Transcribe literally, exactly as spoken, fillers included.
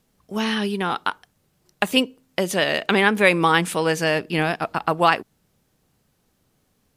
Wow, you know, I, I think as a, I mean, I'm very mindful as a, you know, a, a white